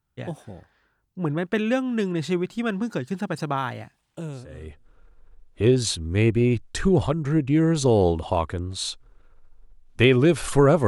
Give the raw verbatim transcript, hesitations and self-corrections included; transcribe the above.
โอ้โหเหมือนมันเป็นเรื่องนึงในชีวิตที่มันเพิ่งเกิดขึ้นสบายๆอ่ะเออ is maybe two hundred years old, Hawkins. They live forever.